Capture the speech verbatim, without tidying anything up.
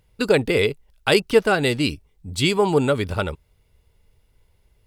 ఎందుకంటే ఐక్యత అనేది జీవం ఉన్న విధానం.